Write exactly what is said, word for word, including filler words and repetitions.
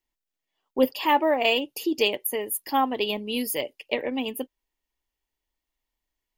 With cabaret, tea dances, comedy and music, it remains a